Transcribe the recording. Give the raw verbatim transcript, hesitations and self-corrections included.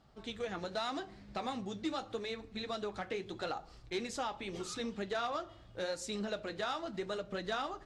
කිකෝ හැමදාම තමන් බුද්ධිමත්ව මේ පිළිබඳව කටයුතු කළා. ඒ නිසා අපි මුස්ලිම් ප්‍රජාව, සිංහල ප්‍රජාව, දෙමළ ප්‍රජාව